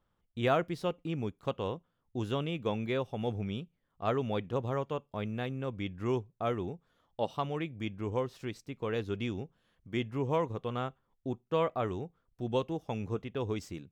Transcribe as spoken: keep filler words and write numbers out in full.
ইয়াৰ পিছত ই মুখ্যতঃ উজনি গংগেয় সমভূমি আৰু মধ্য ভাৰতত অন্যান্য বিদ্ৰোহ আৰু অসামৰিক বিদ্ৰোহৰ সৃষ্টি কৰে যদিও বিদ্ৰোহৰ ঘটনা উত্তৰ আৰু পূবতো সংঘটিত হৈছিল।